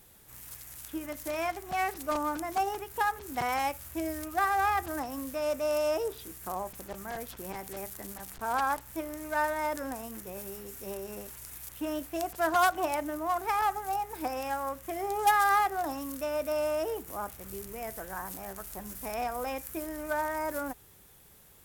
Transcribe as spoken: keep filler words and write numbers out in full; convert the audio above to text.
To the seven years gone, the lady comes back to rattling day. She called for the myrrh she had left in the pot to rattling day. She ain't fit for hog heaven, won't have her in hell to rattling day. What to do with her I never can tell it to rattling.